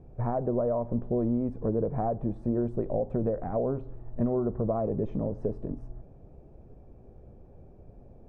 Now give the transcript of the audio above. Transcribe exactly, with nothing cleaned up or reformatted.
had to lay off employees or that have had to seriously alter their hours in order to provide additional assistance.